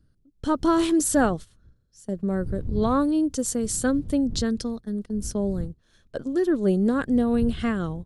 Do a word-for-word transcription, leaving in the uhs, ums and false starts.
Papa himself," said Margaret, longing to say something gentle and consoling, but literally not knowing how.